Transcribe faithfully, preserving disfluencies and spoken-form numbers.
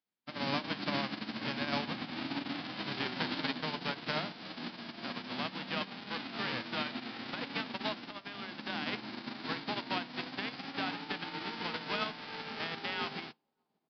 And a lovely time in Elvin as he officially caught that car. That was a lovely job from Chris. So making up the lost time earlier in the day, where he qualified sixteenth, started seventh in this one as well, and now he's